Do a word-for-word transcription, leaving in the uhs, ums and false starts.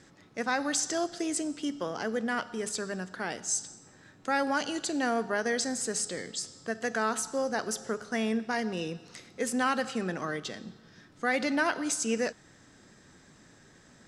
If I were still pleasing people, I would not be a servant of Christ. For I want you to know, brothers and sisters, that the gospel that was proclaimed by me is not of human origin, for I did not receive it